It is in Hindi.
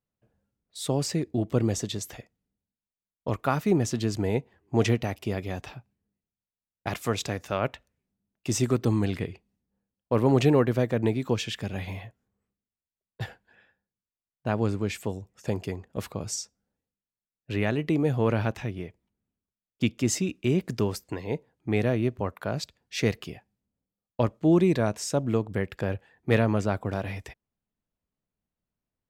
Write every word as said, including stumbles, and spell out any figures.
सौ से ऊपर मैसेजेस थे और काफ़ी मैसेजेस में मुझे टैग किया गया था। एट फर्स्ट आई थॉट किसी को तुम मिल गई और वो मुझे नोटिफाई करने की कोशिश कर रहे हैं। That was wishful thinking of course. Reality में हो रहा था ये कि किसी एक दोस्त ने मेरा ये पॉडकास्ट शेयर किया और पूरी रात सब लोग बैठकर मेरा मजाक उड़ा रहे थे।